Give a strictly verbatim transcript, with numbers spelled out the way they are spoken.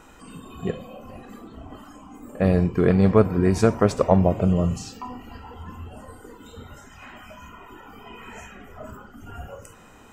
Yeah. And to enable the laser, press the on button once.